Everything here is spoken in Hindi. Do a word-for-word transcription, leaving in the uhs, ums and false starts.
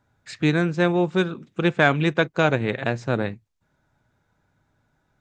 एक्सपीरियंस है वो फिर पूरी फैमिली तक का रहे, ऐसा रहे।